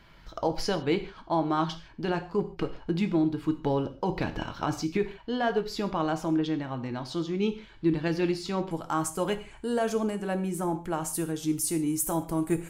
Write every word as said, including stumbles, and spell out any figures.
observée en marge de la Coupe du monde de football au Qatar, ainsi que l'adoption par l'Assemblée générale des Nations unies d'une résolution pour instaurer la journée de la mise en place du régime sioniste en tant que